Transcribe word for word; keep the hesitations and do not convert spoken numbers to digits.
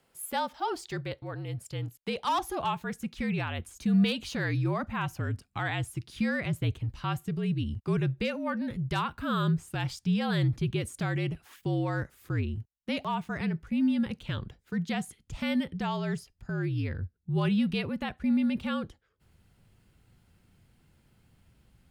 self-host your Bitwarden instance, they also offer security audits to make sure your passwords are as secure as they can possibly be. Go to bitwarden.com slash DLN to get started for free. They offer an, a premium account for just ten dollars per year. What do you get with that premium account?